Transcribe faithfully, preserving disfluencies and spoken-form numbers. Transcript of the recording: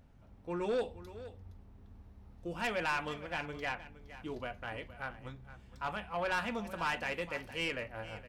กูรู้กูรู้กูให้เวลามึงแล้วกันมึงอยากอยู่แบบไหนอ่ะมึงเอาไม่เอาเวลาให้มึงสบายใจได้เต็มที่เลยเออ